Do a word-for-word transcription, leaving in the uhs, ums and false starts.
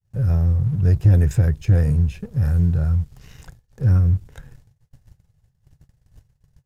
uh, they can effect change. And um, um,